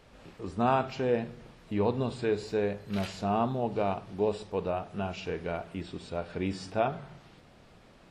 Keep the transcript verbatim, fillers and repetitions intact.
znače i odnose se na samoga Gospoda našega Isusa Hrista,